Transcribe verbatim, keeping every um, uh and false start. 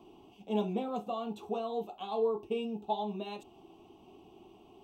in a marathon twelve hour ping pong match.